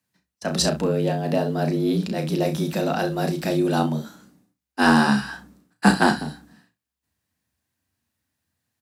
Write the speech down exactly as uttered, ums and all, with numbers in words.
Siapa-siapa yang ada almari, lagi-lagi kalau almari kayu lama. Ah.